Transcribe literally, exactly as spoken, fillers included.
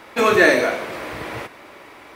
हो जाएगा।